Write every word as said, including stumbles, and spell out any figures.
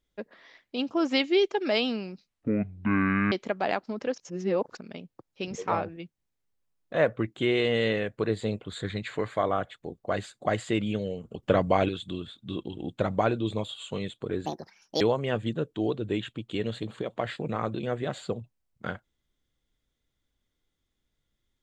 Inclusive também poder trabalhar com outras coisas, eu também, quem Legal. sabe? É, porque, por exemplo, se a gente for falar, tipo, quais, quais seriam os trabalhos dos, do, o o trabalho dos nossos sonhos, por exemplo. Eu, a minha vida toda, desde pequeno, eu sempre fui apaixonado em aviação, né?